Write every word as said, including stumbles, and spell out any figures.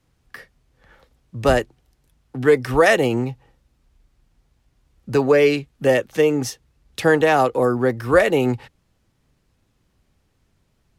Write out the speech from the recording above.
but regretting the way that things turned out, or regretting